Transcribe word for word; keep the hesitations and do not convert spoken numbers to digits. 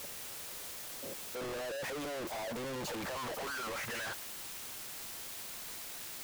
كنا رايحين قاعدين في الكامب كله لوحدنا.